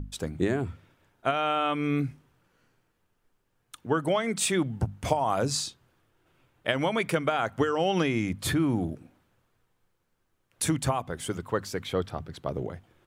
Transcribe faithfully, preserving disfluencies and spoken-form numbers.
Interesting. Yeah. Um, we're going to pause, and when we come back, we're only two, two topics for the Quick Six Show topics, by the way.